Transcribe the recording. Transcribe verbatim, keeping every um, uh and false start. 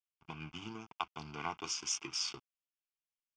bambino abbandonato a se stesso.